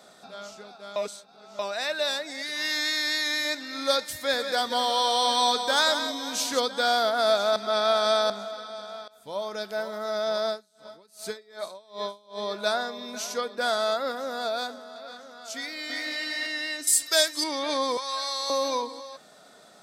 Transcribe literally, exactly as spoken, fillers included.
الهی لطف دمادم شدم، فارغ از غصه عالم شدم. چیست بگو